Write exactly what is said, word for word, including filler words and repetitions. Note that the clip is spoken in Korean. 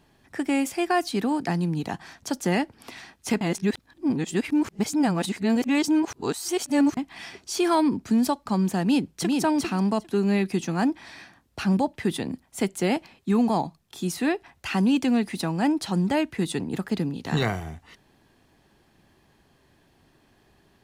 크게 세 가지로 나뉩니다. 첫째, 시험 분석 검사 및 측정 방법 등을 규정한 방법 표준. 셋째, 용어, 기술, 단위 등을 규정한 전달 표준. 이렇게 됩니다. 예.